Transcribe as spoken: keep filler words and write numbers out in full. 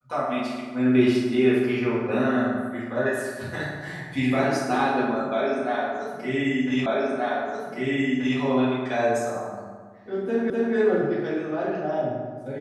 Totalmente, fiquei comendo besteira, fiquei jogando, fiz várias, fiz vários nada, mano, vários nadas. Eu fiquei enrolando em casa só, mano. Eu também, mano, fiquei fazendo vários nada. Só